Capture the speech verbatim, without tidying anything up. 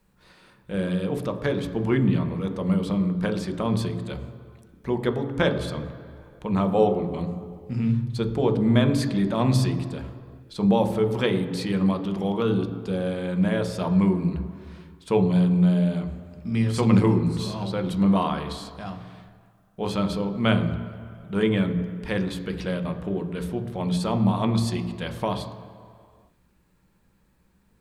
Eh, ofta päls på brynjan och detta med och sen pälsigt ansikte. Plocka bort pälsen på den här varulven. Mm. Sätt på ett mänskligt ansikte som bara förvreds genom att du drar ut eh, näsa, mun som en, eh, som, som en hund ja. Eller som en vargs. Ja. Och sen så, men det är ingen pälsbeklädnad på. Det är fortfarande samma ansikte fast